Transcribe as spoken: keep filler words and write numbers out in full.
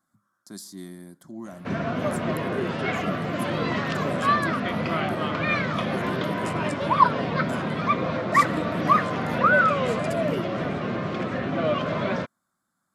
这些突然